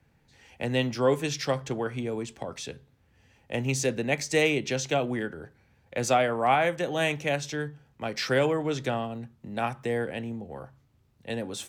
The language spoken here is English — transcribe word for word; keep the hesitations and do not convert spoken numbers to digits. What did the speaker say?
and then drove his truck to where he always parks it. And he said, the next day it just got weirder. As I arrived at Lancaster, my trailer was gone, not there anymore. And it was